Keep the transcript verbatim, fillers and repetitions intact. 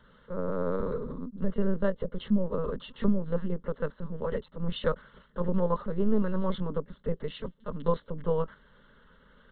націоналізація, чому, чому взагалі про це все говорять? Тому що в умовах війни ми не можемо допустити, щоб там доступ до